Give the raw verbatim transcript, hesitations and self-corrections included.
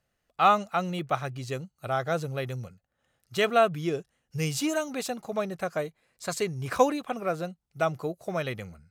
आं आंनि बाहागिजों रागा जोंलायदोंमोन जेब्ला बियो नैजि रां बेसेन खमायनो थाखाय सासे निखावरि फानग्राजों दामखौ खमायलायदोंमोन।